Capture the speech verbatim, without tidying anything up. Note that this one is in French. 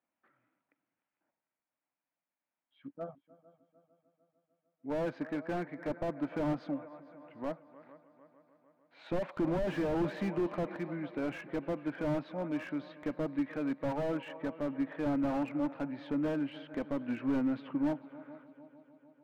Ouais, c'est quelqu'un qui est capable de faire un son, tu vois. Sauf que moi, j'ai aussi d'autres attributs. C'est-à-dire, je suis capable de faire un son, mais je suis aussi capable d'écrire des paroles, je suis capable d'écrire un arrangement traditionnel, je suis capable de jouer un instrument.